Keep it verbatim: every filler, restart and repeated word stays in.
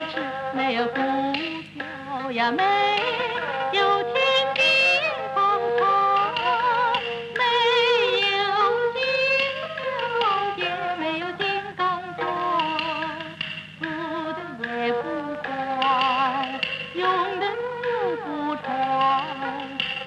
没有胡椒呀，没有青地芳草，没有金条，也没有金刚钻，富的也不快，用的又不长。